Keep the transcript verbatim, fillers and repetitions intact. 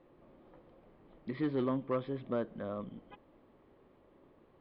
This is a long process, but um,